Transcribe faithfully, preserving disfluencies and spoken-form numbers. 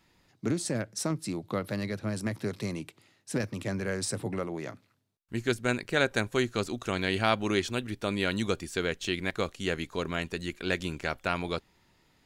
Brüsszel szankciókkal fenyeget, ha ez megtörténik. Svetnik Endre összefoglalója. Miközben keleten folyik az ukrajnai háború, és Nagy-Britannia a Nyugati Szövetségnek, a kijevi kormányt egyik leginkább támogat